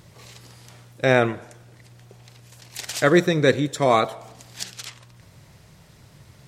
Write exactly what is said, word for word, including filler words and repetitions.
And everything that he taught